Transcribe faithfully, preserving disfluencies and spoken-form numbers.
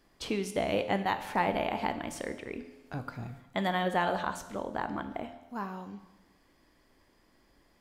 Tuesday, and that Friday I had my surgery. Okay. And then I was out of the hospital that Monday. Wow.